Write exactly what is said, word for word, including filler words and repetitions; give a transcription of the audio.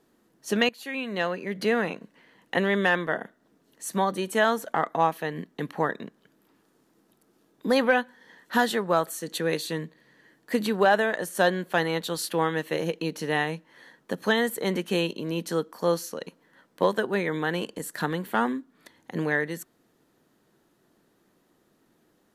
So make sure you know what you're doing. And remember, small details are often important. Libra, how's your wealth situation? Could you weather a sudden financial storm if it hit you today? The planets indicate you need to look closely, both at where your money is coming from and where it is